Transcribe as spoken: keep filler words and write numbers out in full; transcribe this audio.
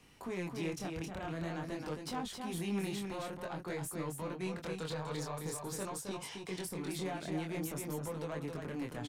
Je dieťa pripravené na tento ťažký zimný šport, ako je snowboarding, pretože hovorím z vlastnej skúsenosti, keďže som lyžiar a neviem sa snowboardovať, je to pre mňa ťažké.